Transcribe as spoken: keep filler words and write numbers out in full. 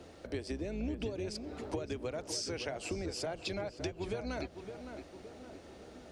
Prezident nu doresc cu adevărat să-și asume sarcina de guvernant.